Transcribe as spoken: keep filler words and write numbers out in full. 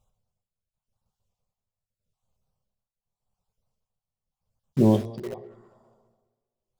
Nossa, que legal.